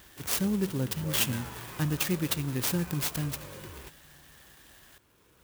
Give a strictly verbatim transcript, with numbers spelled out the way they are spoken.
with so little attention and attributing the circumstance